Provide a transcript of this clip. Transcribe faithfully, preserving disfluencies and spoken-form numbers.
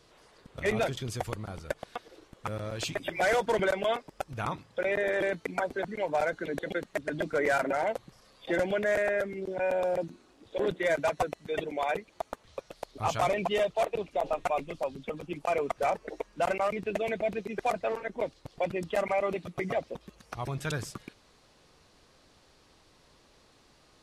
Exact. Atunci când se formează. Uh, și... Mai e o problemă, da. spre, mai spre primăvară, când începe să se ducă iarna și rămâne uh, soluția dată de drumari. Așa. Aparent e foarte uscat asfaltul, sau cel puțin pare uscat, dar în anumite zone poate fi foarte alunecos. Poate chiar mai rău decât pe gheață. Am înțeles.